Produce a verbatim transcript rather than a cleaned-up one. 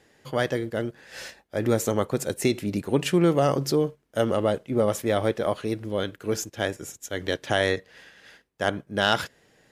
weitergegangen, weil du hast noch mal kurz erzählt, wie die Grundschule war und so, ähm, aber über was wir ja heute auch reden wollen, größtenteils ist sozusagen der Teil dann nach